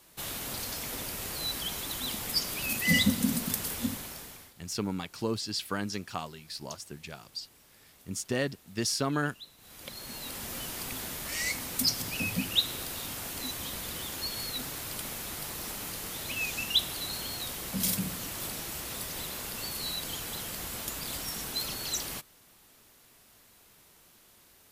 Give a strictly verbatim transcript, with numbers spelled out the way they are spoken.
And some of my closest friends and colleagues lost their jobs. Instead, this summer,